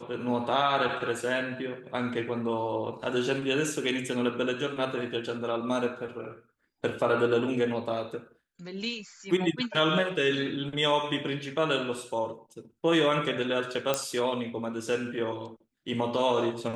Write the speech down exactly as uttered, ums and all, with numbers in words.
per nuotare, per esempio, anche quando, ad esempio, adesso che iniziano le belle giornate, mi piace andare al mare per, per fare delle lunghe nuotate. Bellissimo. Quindi Quindi generalmente il, il mio hobby principale è lo sport. Poi ho anche delle altre passioni, come ad esempio i motori, sono